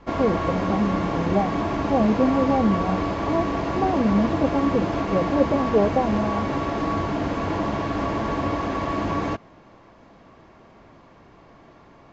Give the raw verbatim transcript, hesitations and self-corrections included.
会有什么帮忙一样，那我一定会问你啊，哦，那你们这个商品有特价活动吗？